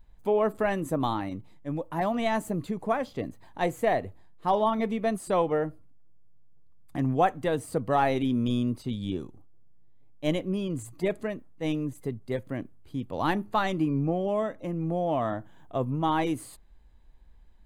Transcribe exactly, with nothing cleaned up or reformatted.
four friends of mine, and I only asked them two questions. I said, how long have you been sober? And what does sobriety mean to you? And it means different things to different people. I'm finding more and more of my